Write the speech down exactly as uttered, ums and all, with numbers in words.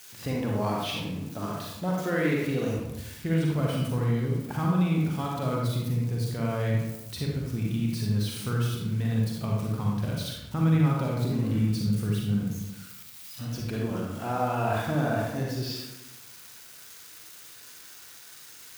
thing to watch and not not very appealing. Here's a question for you. How many hot dogs do you think this guy typically eats in his first minute of the contest? How many hot dogs do you think he eats in the first minute? That's a good one. Uh, huh, this is...